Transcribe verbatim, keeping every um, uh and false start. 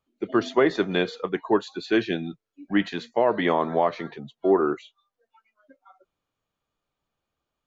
The persuasiveness of the court's decision reaches far beyond Washington's borders.